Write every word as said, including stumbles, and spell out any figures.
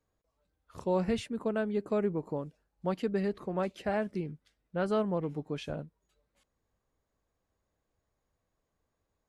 خواهش میکنم یه کاری بکن، ما که بهت کمک کردیم، نذار ما رو بکشن.